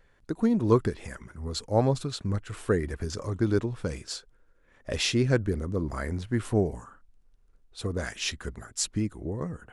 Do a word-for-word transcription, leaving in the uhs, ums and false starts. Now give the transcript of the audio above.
The Queen looked at him and was almost as much afraid of his ugly little face as she had been of the lion's before, so that she could not speak a word.